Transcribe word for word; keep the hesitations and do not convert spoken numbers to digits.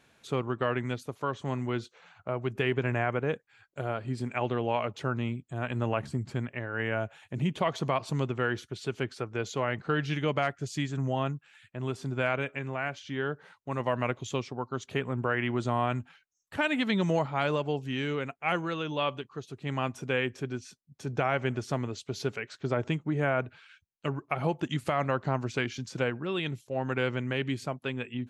episode regarding this. The first one was uh, with David Inabitit. Uh, he's an elder law attorney uh, in the Lexington area, and he talks about some of the very specifics of this. So I encourage you to go back to season one and listen to that. And last year, one of our medical social workers, Caitlin Brady, was on, kind of giving a more high-level view. And I really love that Crystal came on today to dis- to dive into some of the specifics, because I think we had a, I hope that you found our conversation today really informative, and maybe something that you